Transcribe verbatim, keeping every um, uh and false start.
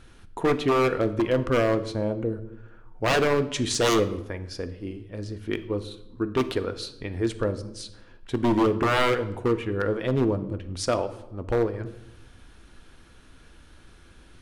Courtier of the Emperor Alexander, "Why don't you say anything?" said he, as if it was ridiculous in his presence to be the adorer and courtier of anyone but himself, Napoleon.